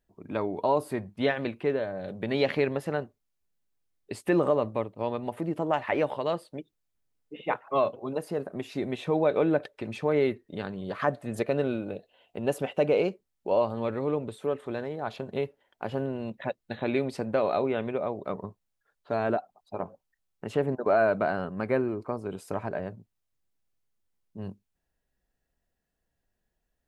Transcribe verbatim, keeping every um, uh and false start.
لو قاصد يعمل كده بنية خير مثلا، استيل غلط برضه. هو المفروض يطلع الحقيقة وخلاص، مش مش يعني اه والناس هي مش مش هو يقول لك، مش هو ي- يعني يحدد اذا كان ال... الناس محتاجة ايه، واه هنوريه لهم بالصورة الفلانية عشان ايه، عشان نخ- نخليهم يصدقوا او يعملوا او او أو. فلا بصراحة انا شايف انه بقى بقى مجال قذر الصراحة الايام دي. مم.